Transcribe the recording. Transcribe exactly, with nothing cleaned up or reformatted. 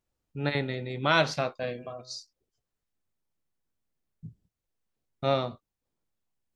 नहीं नहीं नहीं, मार्स आता है, मार्स। हाँ।